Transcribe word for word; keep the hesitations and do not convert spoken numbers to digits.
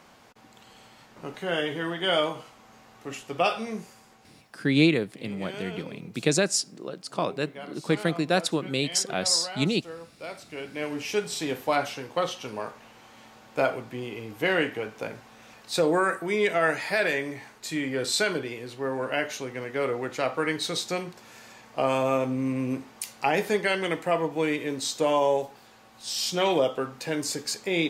Okay, here we go. Push the button. Creative in what they're doing, because that's, let's call it that, quite frankly, that's what makes us unique. That's good. Now we should see a flashing question mark. That would be a very good thing. So we're we are heading to Yosemite, is where we're actually going to go to. Which operating system? Um, I think I'm going to probably install Snow Leopard ten six eight